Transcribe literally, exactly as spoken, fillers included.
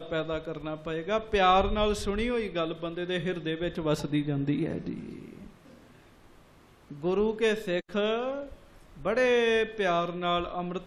पैदा करना पएगा। प्यार नाल सुनी हुई गल बंदे दे हिरदे विच वसदी जांदी है जी। गुरु के सिख बड़े प्यार नाल अमृत